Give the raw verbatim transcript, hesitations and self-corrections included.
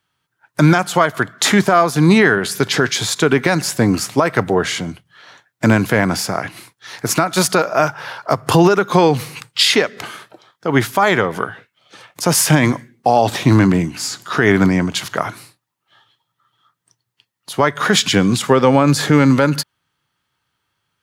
And that's why for two thousand years, the church has stood against things like abortion and infanticide. It's not just a, a, a political chip that we fight over. It's us saying all human beings created in the image of God. It's why Christians were the ones who invented